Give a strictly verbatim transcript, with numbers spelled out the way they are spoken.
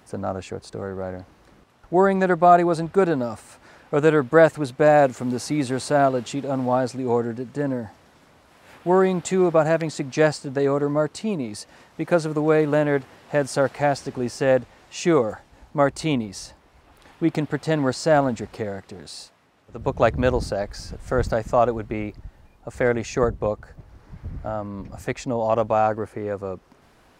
It's not a short story writer. Worrying that her body wasn't good enough, or that her breath was bad from the Caesar salad she'd unwisely ordered at dinner. Worrying, too, about having suggested they order martinis because of the way Leonard had sarcastically said, "Sure, martinis. We can pretend we're Salinger characters." The book like Middlesex, at first I thought it would be a fairly short book, um, a fictional autobiography of a